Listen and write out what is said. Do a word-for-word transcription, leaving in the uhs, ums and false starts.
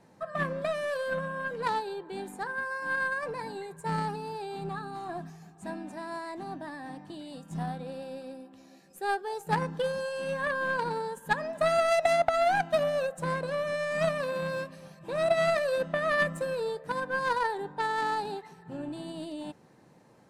मनले उनलाई बिर्सनै चाहेन, सम्झन बाँकी छ रे सबै सकियो, सम्झन बाँकी छ रे। धेरै पछि खबर पाए उनी